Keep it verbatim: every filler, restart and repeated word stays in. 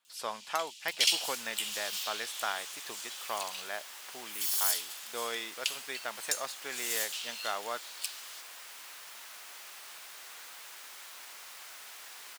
สองเท่าให้แก่ผู้คนในดินแดนปาเลสไตน์ที่ถูกยึดครองและผู้ลี้ภัยโดยรัฐมนตรีต่างประเทศออสเตรเลียยังกล่าวว่า